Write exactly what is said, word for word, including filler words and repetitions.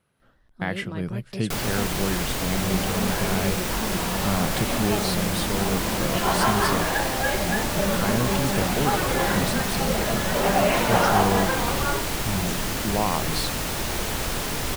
I'll actually like take care of Warrior's families when they die, uh, to create some sort of uh, sense of hierarchy, but order in a sense of cultural uh, laws.